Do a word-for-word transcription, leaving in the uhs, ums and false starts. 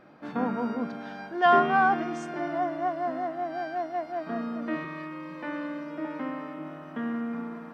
Old love is there.